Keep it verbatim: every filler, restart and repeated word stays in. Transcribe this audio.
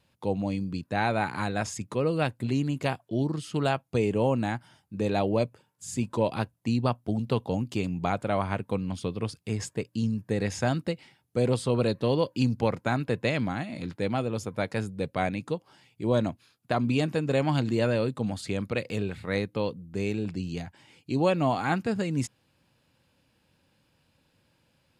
como invitada a la psicóloga clínica Úrsula Perona de la web psicoactiva punto com, quien va a trabajar con nosotros este interesante, pero sobre todo importante tema, ¿eh? El tema de los ataques de pánico. Y bueno, también tendremos el día de hoy, como siempre, el reto del día. Y bueno, antes de iniciar